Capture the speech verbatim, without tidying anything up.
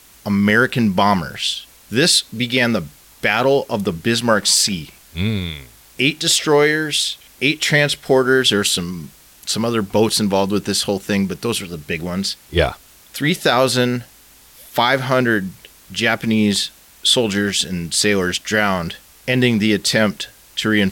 American bombers. This began the Battle of the Bismarck Sea. Mm. Eight destroyers, eight transporters. There's some some other boats involved with this whole thing, but those are the big ones. Yeah. three thousand five hundred Japanese soldiers and sailors drowned, ending the attempt to reinforce